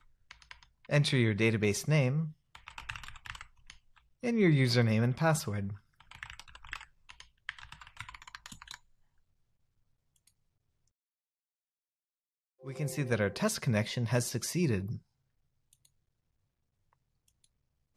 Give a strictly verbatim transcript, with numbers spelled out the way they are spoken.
Enter your database name and your username and password. We can see that our test connection has succeeded.